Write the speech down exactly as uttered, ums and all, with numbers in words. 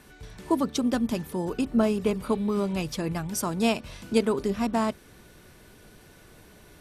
Khu vực trung tâm thành phố ít mây, đêm không mưa, ngày trời nắng gió nhẹ, nhiệt độ từ hai mươi ba